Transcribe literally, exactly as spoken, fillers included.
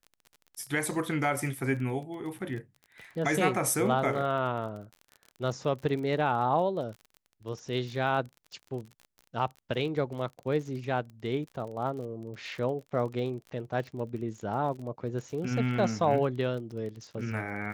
Se tivesse a oportunidade assim, de fazer de novo, eu faria. E Mas assim, natação, lá cara, na, na sua primeira aula, você já, tipo, aprende alguma coisa e já deita lá no, no chão pra alguém tentar te mobilizar, alguma coisa assim, ou você fica só uhum. olhando eles fazendo? Não,